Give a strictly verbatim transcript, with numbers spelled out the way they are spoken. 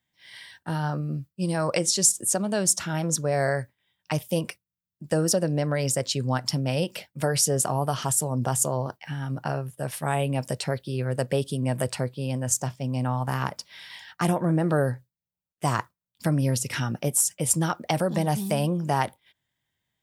Um, you know, it's just some of those times where I think those are the memories that you want to make versus all the hustle and bustle um, of the frying of the turkey or the baking of the turkey and the stuffing and all that. I don't remember that from years to come. It's it's not ever been mm-hmm. a thing that